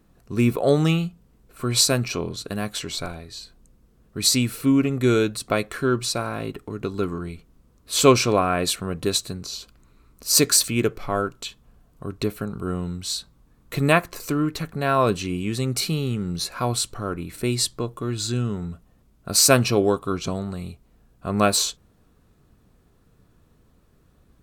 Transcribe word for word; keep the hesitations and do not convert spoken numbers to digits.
Leave only for essentials and exercise. Receive food and goods by curbside or delivery. Socialize from a distance, six feet apart or different rooms. Connect through technology using Teams, House Party, Facebook, or Zoom. Essential workers only, unless